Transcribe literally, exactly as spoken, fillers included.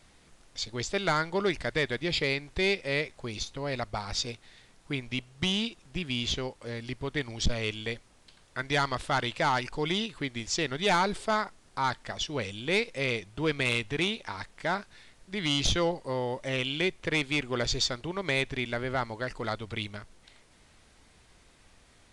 Se questo è l'angolo, il cateto adiacente è questo, è la base, quindi B diviso eh, l'ipotenusa L. Andiamo a fare i calcoli, quindi il seno di alfa H su L è due metri H diviso oh, L, tre virgola sessantuno metri, l'avevamo calcolato prima.